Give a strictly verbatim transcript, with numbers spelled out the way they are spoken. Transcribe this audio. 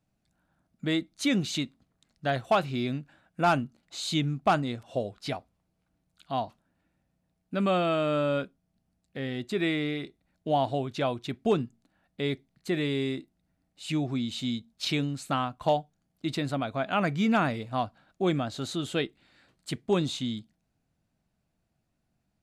要正式来发行咱新版的护照哦。那么，诶，这个换护照一本，诶，这个收费是千三块，一千三百块。咱来囡仔的哈，未满十四岁，一本是